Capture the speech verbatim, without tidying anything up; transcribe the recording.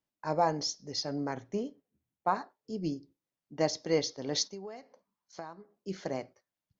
Abans de Sant Martí, pa i vi; després de l'estiuet, fam i fred.